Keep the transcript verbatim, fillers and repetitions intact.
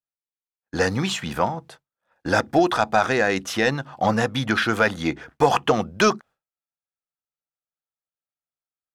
La nuit suivante, l'apôtre apparaît à Étienne en habit de chevalier, portant deux